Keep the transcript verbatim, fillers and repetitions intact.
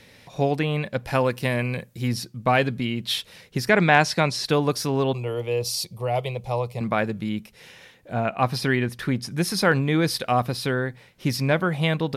holding a pelican. He's by the beach. He's got a mask on, still looks a little nervous, grabbing the pelican by the beak. Uh, Officer Edith tweets, "This is our newest officer. He's never handled